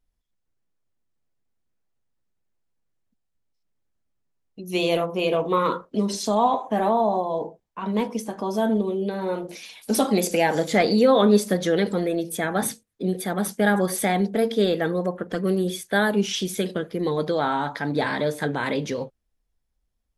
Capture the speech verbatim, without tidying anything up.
Vero, vero, ma non so, però a me questa cosa non, non so come spiegarlo. Cioè, io ogni stagione quando iniziava, iniziava speravo sempre che la nuova protagonista riuscisse in qualche modo a cambiare o salvare Joe.